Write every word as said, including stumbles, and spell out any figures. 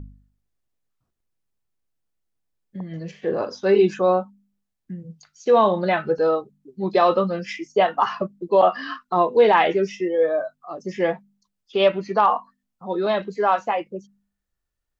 嗯，是的，所以说，嗯，希望我们两个的目标都能实现吧。不过，呃，未来就是呃，就是谁也不知道，然后永远不知道下一刻。